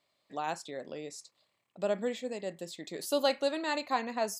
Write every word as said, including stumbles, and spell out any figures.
last year at least. But I'm pretty sure they did this year too. So, like, Liv and Maddie kind of has